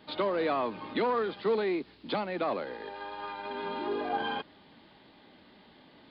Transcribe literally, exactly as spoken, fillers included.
Story of yours truly, Johnny Dollar.